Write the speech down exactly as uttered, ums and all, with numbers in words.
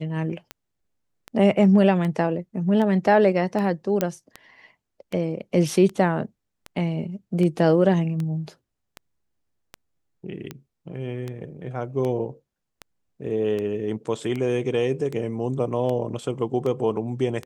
imaginarlo. Es, es muy lamentable, es muy lamentable que a estas alturas eh, existan eh, dictaduras en el mundo. Y eh, es algo eh, imposible de creer de que el mundo no, no se preocupe por un bienestar